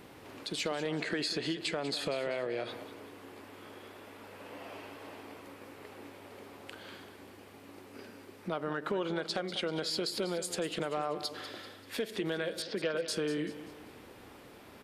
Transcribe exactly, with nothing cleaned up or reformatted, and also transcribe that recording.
to try and increase the heat transfer area. Now I've been recording the temperature in this system. It's taken about fifty minutes to get it to